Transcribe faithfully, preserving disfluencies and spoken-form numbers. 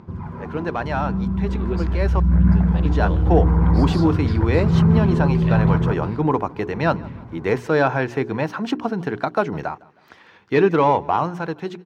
그런데 만약 이 퇴직금을 깨서 받지 않고 오십오 세 이후에 십 년 이상의 기간에 걸쳐 연금으로 받게 되면 이 냈어야 할 세금의 삼십 퍼센트를 깎아줍니다. 예를 들어 마흔 살에 퇴직